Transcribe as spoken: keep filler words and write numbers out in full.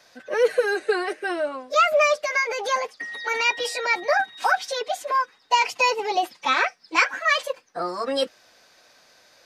Я знаю, что надо делать. Мы напишем одно общее письмо. Так что этого листка нам хватит. Умница.